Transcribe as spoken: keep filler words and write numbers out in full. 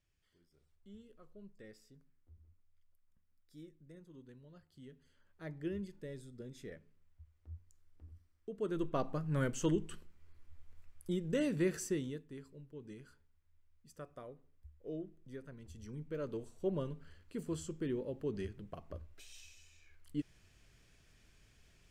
Pois é. E acontece que dentro do Demonarquia, a grande tese do Dante é: o poder do Papa não é absoluto e dever-se-ia ter um poder estatal ou diretamente de um imperador romano que fosse superior ao poder do Papa. E